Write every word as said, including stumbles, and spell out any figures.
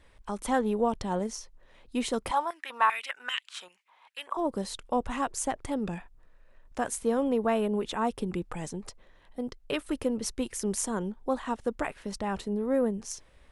I'll tell you what, Alice. You shall come and be married at Matching in August or perhaps September. That's the only way in which I can be present, and if we can bespeak some sun, we'll have the breakfast out in the ruins.